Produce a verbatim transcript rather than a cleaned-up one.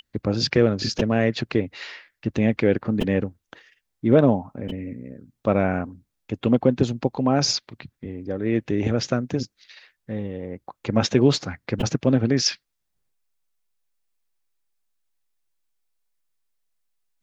Lo que pasa es que, bueno, el sistema ha hecho que, que tenga que ver con dinero. Y bueno, eh, para que tú me cuentes un poco más, porque eh, ya hablé- te dije bastantes, eh, ¿qué más te gusta? ¿Qué más te pone feliz?